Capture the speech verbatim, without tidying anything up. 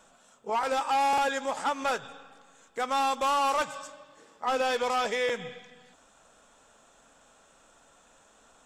وعلى آل محمد كما باركت على إبراهيم